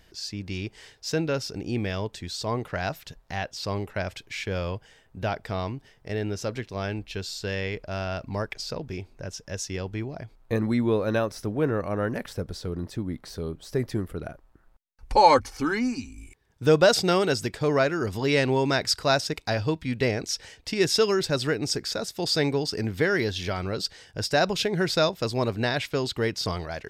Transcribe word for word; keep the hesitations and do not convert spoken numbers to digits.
C D, send us an email to songcraft at songcraftshow dot com, and in the subject line, just say uh, Mark Selby. That's S E L B Y. And we will announce the winner on our next episode in two weeks, so stay tuned for that. Part three. Though best known as the co-writer of Leanne Womack's classic I Hope You Dance, Tia Sillers has written successful singles in various genres, establishing herself as one of Nashville's great songwriters.